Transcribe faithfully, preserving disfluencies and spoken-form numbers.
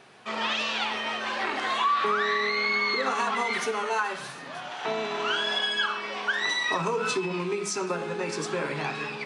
We all have moments in our life, or hope to, when we meet somebody that makes us very happy.